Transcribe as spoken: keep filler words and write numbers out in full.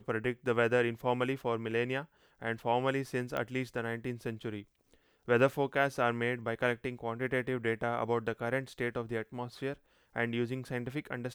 predict the weather informally for millennia and formally since at least the nineteenth century. Weather forecasts are made by collecting quantitative data about the current state of the atmosphere and using scientific understanding